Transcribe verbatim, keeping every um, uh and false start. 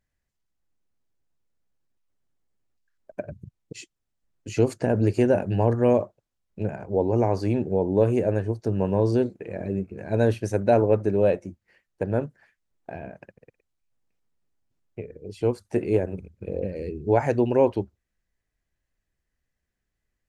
ش- شفت قبل كده مرة. والله العظيم، والله أنا شفت المناظر، يعني أنا مش مصدقها لغاية دلوقتي. تمام. آه، شفت يعني آه، واحد ومراته.